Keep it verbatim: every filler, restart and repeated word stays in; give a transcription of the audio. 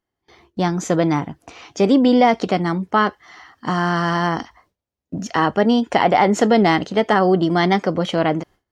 yang sebenar. Jadi bila kita nampak uh, apa ni keadaan sebenar, kita tahu di mana kebocoran